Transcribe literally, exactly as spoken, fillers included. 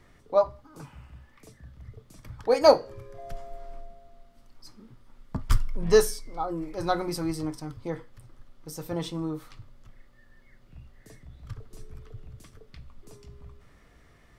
Well, wait, no. This is not going to be so easy next time. Here, it's the finishing move.